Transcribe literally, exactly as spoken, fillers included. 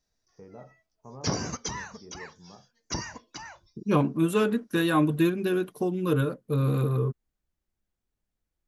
şeyler. Sana nasıl geliyor bunlar? Hocam özellikle yani bu derin devlet konuları